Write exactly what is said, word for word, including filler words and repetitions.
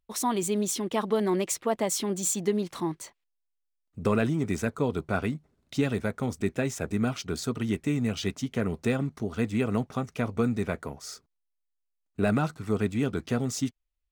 pour cent les émissions carbone en exploitation d'ici deux mille trente. Dans la ligne des accords de Paris, Pierre et Vacances détaille sa démarche de sobriété énergétique à long terme pour réduire l'empreinte carbone des vacances. La marque veut réduire de quarante-six